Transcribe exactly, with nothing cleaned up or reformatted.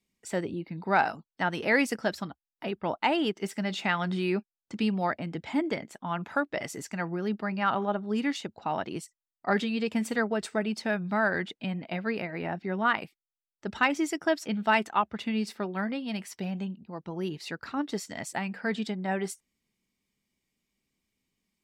so that you can grow. Now, the Aries eclipse on April eighth is going to challenge you to be more independent on purpose. It's going to really bring out a lot of leadership qualities, urging you to consider what's ready to emerge in every area of your life. The Pisces eclipse invites opportunities for learning and expanding your beliefs, your consciousness. I encourage you to notice